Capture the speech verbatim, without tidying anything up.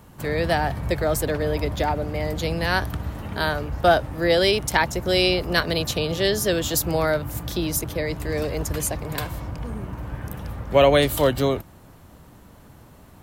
Through that, the girls did a really good job of managing that. Um, but really, tactically, not many changes. It was just more of keys to carry through into the second half. What a way for Julie.